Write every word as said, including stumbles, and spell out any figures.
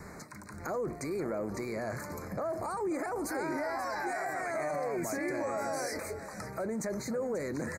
Oh dear, oh dear. Oh, oh, you helped me! Yeah! Yay! Oh, my Teamwork! Unintentional win.